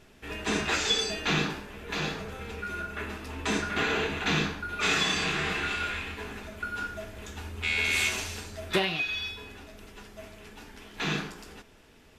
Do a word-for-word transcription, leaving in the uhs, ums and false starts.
Dang it.